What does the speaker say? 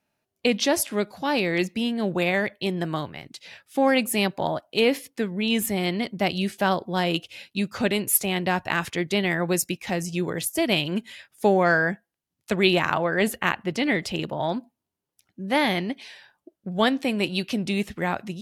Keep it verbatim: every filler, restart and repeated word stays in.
It just requires being aware in the moment. For example, if the reason that you felt like you couldn't stand up after dinner was because you were sitting for three hours at the dinner table, then one thing that you can do throughout the